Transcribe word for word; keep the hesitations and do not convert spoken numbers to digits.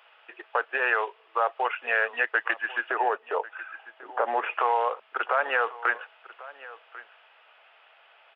Таких падзеяў за апошнія некалькі дзесяцігоддзяў, таму што пытанне, в прынцыпе,